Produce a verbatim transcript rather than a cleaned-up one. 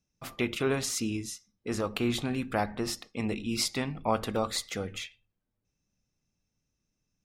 of titular sees is occasionally practiced in the Eastern Orthodox Church.